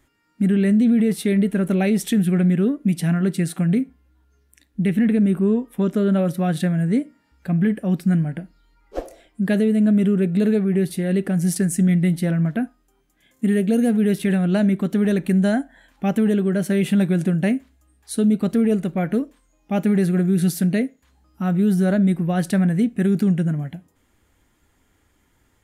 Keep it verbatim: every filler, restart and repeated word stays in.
మీరు lengthy videos చేయండి, తర్వాత లైవ్ స్ట్రీమ్స్ కూడా మీరు మీ ఛానల్లో చేసుకోండి. డెఫినెట్గా మీకు four thousand hours watch time అనేది కంప్లీట్ అవుతుందన్నమాట. ఇంకా అదేవిధంగా మీరు రెగ్యులర్గా వీడియోస్ చేయాలి, కన్సిస్టెన్సీ మెయింటైన్ చేయాలన్నమాట. మీరు రెగ్యులర్గా వీడియోస్ చేయడం వల్ల మీ కొత్త వీడియోల కింద పాత వీడియోలు కూడా సజెషన్లోకి వెళ్తుంటాయి. సో మీ కొత్త వీడియోలతో పాటు పాత వీడియోస్ కూడా వ్యూస్ వస్తుంటాయి. ఆ వ్యూస్ ద్వారా మీకు వాచ్ టైం అనేది పెరుగుతూ ఉంటుందన్నమాట.